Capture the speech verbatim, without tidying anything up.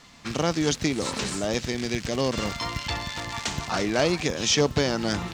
Radio Estilo, la F M del calor. I like Chopin.